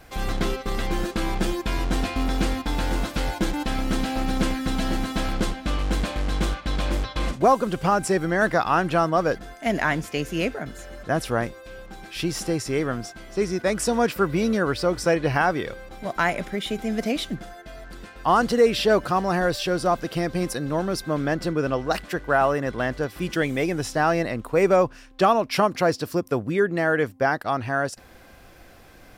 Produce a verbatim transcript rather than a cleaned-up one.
Welcome to Pod Save America. I'm John Lovett. And I'm Stacey Abrams. That's right. She's Stacey Abrams. Stacey, thanks so much for being here. We're so excited to have you. Well, I appreciate the invitation. On today's show, Kamala Harris shows off the campaign's enormous momentum with an electric rally in Atlanta featuring Megan Thee Stallion and Quavo. Donald Trump tries to flip the weird narrative back on Harris.